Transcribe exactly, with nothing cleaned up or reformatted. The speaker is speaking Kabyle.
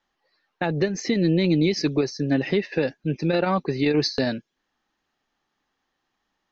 Ɛeddan sin-nni n yiseggasen n lḥif n tmara akked yir ussan.